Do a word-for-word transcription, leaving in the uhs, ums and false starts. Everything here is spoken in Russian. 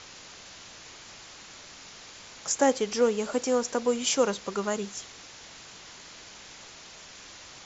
кстати джой я хотела с тобой еще раз поговорить